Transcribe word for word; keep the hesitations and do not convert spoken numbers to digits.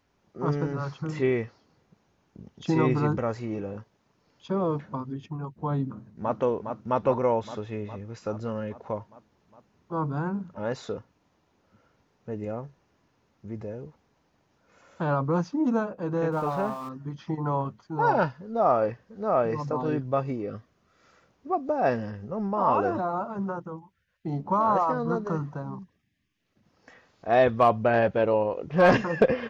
Mm, Aspetta, c'è sì, vicino sì, sì, Bra- Brasile. c'è qua, vicino qua. i- Mato, Mato Grosso, sì, sì, questa zona di qua. Va bene. Adesso, vediamo, video. Era Brasile ed Che cos'è? era vicino, no, Eh, dai, dai, Stato di Dubai. Bahia. Va bene, non No, male. è andato. Sì, Dai, qua siamo brutto andati. il tempo. Eh, vabbè, però. Aspetta.